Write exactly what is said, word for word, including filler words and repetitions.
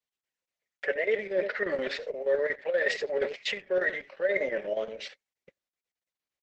Canadian crews were replaced with cheaper Ukrainian ones.